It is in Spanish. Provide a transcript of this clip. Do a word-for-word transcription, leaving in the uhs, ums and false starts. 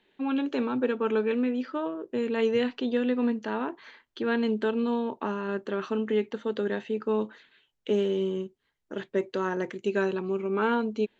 como en el tema, pero por lo que él me dijo, eh, las ideas que yo le comentaba, que iban en torno a trabajar un proyecto fotográfico eh, respecto a la crítica del amor romántico